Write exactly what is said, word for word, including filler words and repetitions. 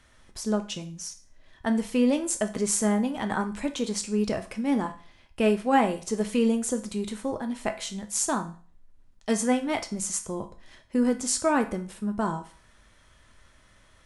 lodgings, and the feelings of the discerning and unprejudiced reader of Camilla gave way to the feelings of the dutiful and affectionate son, as they met Missus Thorpe, who had descried them from above.